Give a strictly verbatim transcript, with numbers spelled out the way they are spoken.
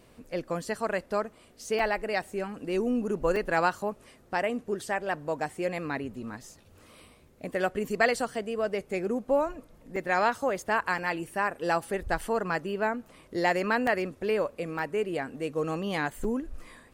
el Consejo Rector sea la creación de un grupo de trabajo para impulsar las vocaciones marítimas. Entre los principales objetivos de este grupo de trabajo está analizar la oferta formativa, la demanda de empleo en materia de economía azul